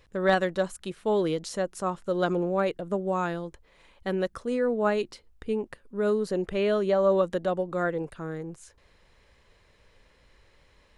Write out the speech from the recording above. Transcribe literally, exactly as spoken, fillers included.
The rather dusky foliage sets off the lemon white of the wild, and the clear white, pink, rose, and pale yellow of the double garden kinds.